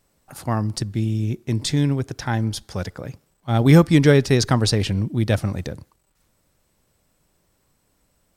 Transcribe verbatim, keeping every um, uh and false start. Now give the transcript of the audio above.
platform to be in tune with the times politically. Uh, we hope you enjoyed today's conversation. We definitely did.